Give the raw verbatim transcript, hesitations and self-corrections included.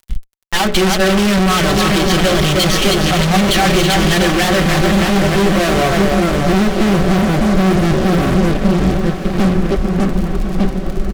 Outdoes earlier models with its ability to skip from one target to another rather than